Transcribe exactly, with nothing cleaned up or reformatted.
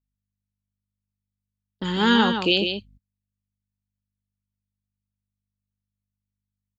Ah, okey.